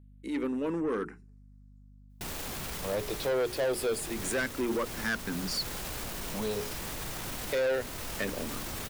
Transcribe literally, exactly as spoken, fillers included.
even one word. All right, the Torah tells us exactly what happens with Er and Onan.